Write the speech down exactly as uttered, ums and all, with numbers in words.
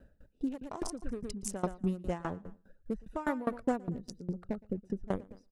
He had also proved himself to be endowed with far more cleverness than the Crooked supposed.